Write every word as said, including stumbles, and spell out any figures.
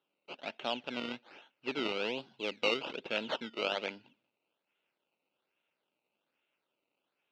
accompany video were both attention-grabbing.